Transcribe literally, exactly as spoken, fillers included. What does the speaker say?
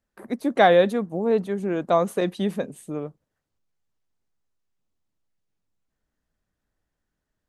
就感觉就不会就是当 C P 粉丝了。